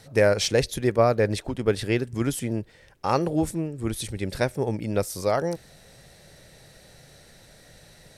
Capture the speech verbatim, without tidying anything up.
der schlecht zu dir war, der nicht gut über dich redet, würdest du ihn anrufen, würdest du dich mit ihm treffen, um ihm das zu sagen?